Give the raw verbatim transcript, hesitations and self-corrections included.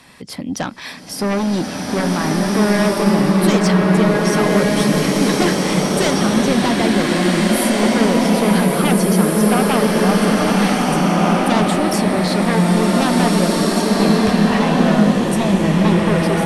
成长，所以有蛮多这种最常见的小问题，最常见大家有的迷思，或者是说很好奇，想知道到底要怎么在初期的时候，慢慢的累积品牌的这种能力，或者是